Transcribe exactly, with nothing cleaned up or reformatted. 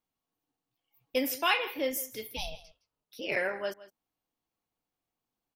In spite of his defeat, Keir was